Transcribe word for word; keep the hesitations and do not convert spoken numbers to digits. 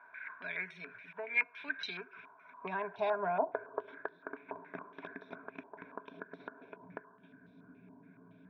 Where is he? Derek Pucci, behind camera.